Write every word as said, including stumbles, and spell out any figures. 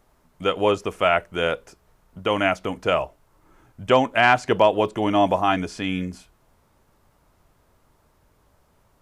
that was the fact that don't ask, don't tell. Don't ask about what's going on behind the scenes.